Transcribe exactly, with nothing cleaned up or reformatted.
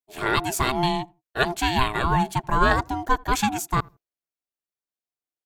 ह्या दिसांनी आमच्या यारावळीच्या प्रवाहातून कशी दिसता?